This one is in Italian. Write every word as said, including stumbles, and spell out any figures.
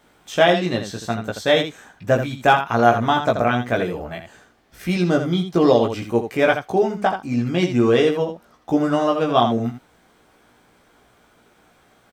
Celli nel sessantasei dà vita all'Armata Brancaleone, film mitologico che racconta il Medioevo come non l'avevamo